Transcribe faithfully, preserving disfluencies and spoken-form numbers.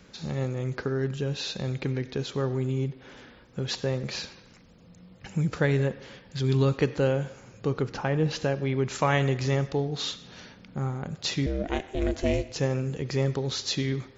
and encourage us and convict us where we need those things. We pray that as we look at the book of Titus, that we would find examples uh, to imitate and examples to